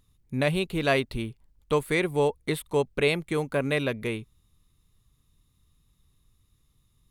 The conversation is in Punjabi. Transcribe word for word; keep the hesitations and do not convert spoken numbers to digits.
ਨਹੀਂ ਖਿਲਾਈ ਥੀ, ਤੋ ਫਿਰ ਵੁਹ ਇਸ ਕੋ ਪ੍ਰੇਮ ਕਿਉਂ ਕਰਨੇ ਲਗ ਗਈ ?”.